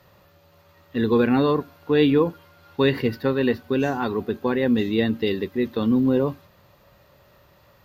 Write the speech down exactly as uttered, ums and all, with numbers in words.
El gobernador Cuello fue gestor de la Escuela Agropecuaria mediante el Decreto No.